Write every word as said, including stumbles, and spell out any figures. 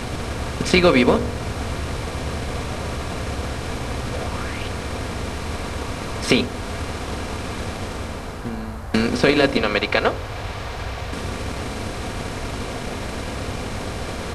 ¿Sigo vivo? Sí. ¿Soy latinoamericano?